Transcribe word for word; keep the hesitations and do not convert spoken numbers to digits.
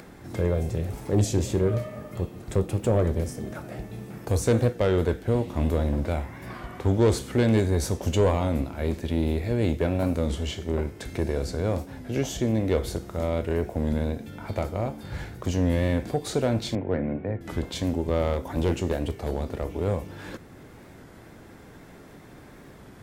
저희가 이제 엠씨유씨를 접종하게 되었습니다. 네. 더센펫바이오 대표 강도환입니다. 도구 스플렌디드에서 구조한 아이들이 해외 입양 간다는 소식을 듣게 되어서요. 해줄 수 있는 게 없을까를 고민을 하다가 그 중에 폭스라는 친구가 있는데 그 친구가 관절 쪽이 안 좋다고 하더라고요.